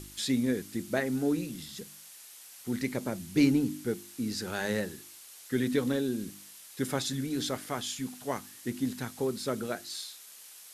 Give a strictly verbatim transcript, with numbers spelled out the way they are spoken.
Seigneur te bay Moïse pour te capable bénir peuple Israël. Que l'Éternel te fasse luire sa face sur toi et qu'il t'accorde sa grâce.